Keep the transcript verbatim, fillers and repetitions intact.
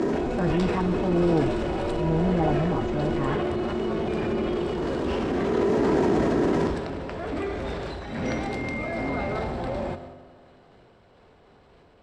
สวัสดีครับครูวันนี้มีอะไรให้หมอช่วยครับ